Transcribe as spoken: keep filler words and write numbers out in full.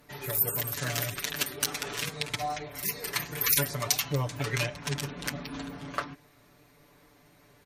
Shows up on the turn now. Thanks so much. Well, have a good night.